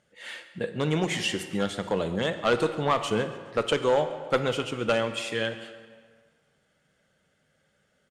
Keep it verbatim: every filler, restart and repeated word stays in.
No nie musisz się wspinać na kolejny, ale to tłumaczy, dlaczego pewne rzeczy wydają ci się